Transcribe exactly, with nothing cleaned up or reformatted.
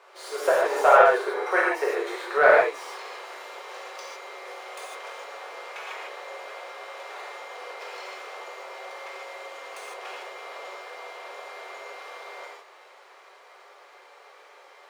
So the second side has been printed, which is great.